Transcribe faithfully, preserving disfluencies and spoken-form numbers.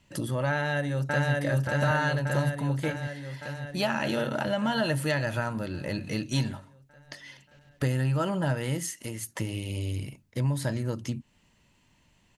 tus horarios, te hacen quedar hasta tarde, entonces como que ya, yo a la mala le fui agarrando el, el, el hilo. Pero igual una vez, este, hemos salido tipo